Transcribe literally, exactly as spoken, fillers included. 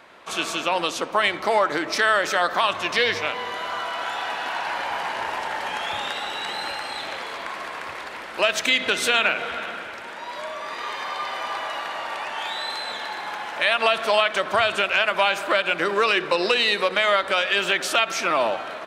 Justices on the Supreme Court who cherish our Constitution. Let's keep the Senate. And let's elect a president and a vice president who really believe America is exceptional.